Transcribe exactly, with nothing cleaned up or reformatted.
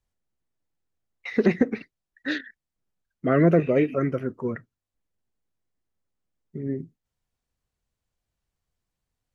معلوماتك ضعيفة انت في الكورة. مم.